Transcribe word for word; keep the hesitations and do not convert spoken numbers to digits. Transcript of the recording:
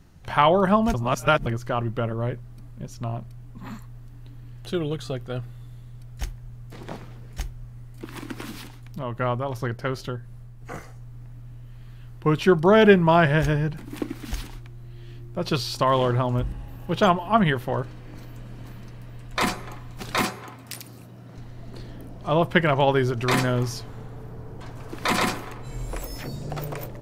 power helmet? Unless that, like, it's got to be better, right? It's not. See what it looks like, though. Oh god, that looks like a toaster. Put your bread in my head. That's just a Star-Lord helmet, which I'm I'm here for. I love picking up all these Adrenos.